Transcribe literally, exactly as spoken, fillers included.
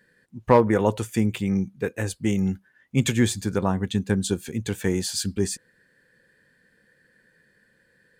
probably a lot of thinking that has been introduced into the language in terms of interface simplicity.